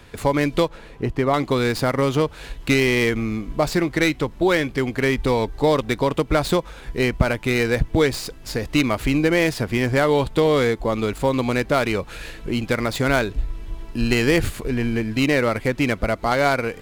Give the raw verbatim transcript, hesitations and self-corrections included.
Fomento, este banco de desarrollo que mm, va a ser un crédito puente, un crédito cor de corto plazo, eh, para que después, se estima a fin de mes, a fines de agosto, eh, cuando el Fondo Monetario Internacional le dé el dinero a Argentina para pagar